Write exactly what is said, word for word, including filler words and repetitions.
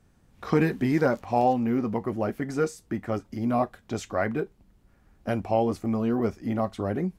Could it be that Paul knew the Book of Life exists because Enoch described it, and Paul is familiar with Enoch's writing?